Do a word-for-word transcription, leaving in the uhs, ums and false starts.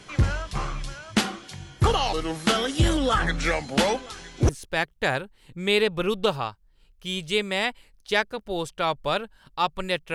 Come on, little fella, you like a jump rope. Inspector मेरे बरुद्ध हा की जे मैं चैक पोस्टा पर अपने